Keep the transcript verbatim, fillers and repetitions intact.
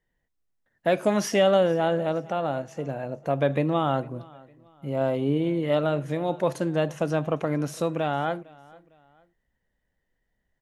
É como se ela, ela ela tá lá, sei lá, ela tá bebendo uma água. E aí ela vê uma oportunidade de fazer uma propaganda sobre a água.